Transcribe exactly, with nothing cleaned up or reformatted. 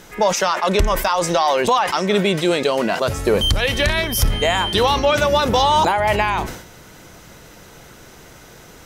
Well, shot. I'll give him a thousand dollars. But I'm gonna be doing donut. Let's do it. Ready, James? Yeah. Do you want more than one ball? Not right now.